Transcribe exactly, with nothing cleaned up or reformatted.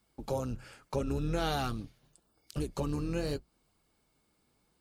con, con una... con un... Eh,